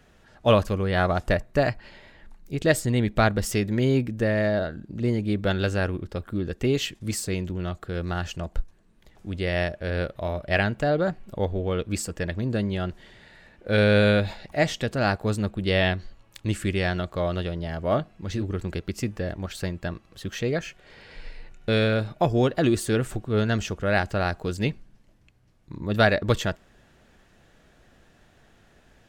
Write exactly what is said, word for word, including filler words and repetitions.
alattvalójává tette. Itt lesz egy némi párbeszéd még, de lényegében lezárult a küldetés, visszaindulnak másnap ugye a Erantelbe, ahol visszatérnek mindannyian. Este találkoznak ugye Nifiriának a nagyanyjával, most itt ugrottunk egy picit, de most szerintem szükséges, ahol először fog nem sokra rá találkozni, vagy várj, bocsánat,